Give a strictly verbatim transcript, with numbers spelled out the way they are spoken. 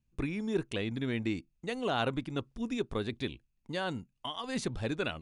Premier ക്ലയന്റിന് വേണ്ടി ഞങ്ങൾ ആരംഭിക്കുന്ന പുതിയ പ്രൊജക്റ്റിൽ ഞാൻ ആവേശഭരിതനാണ്.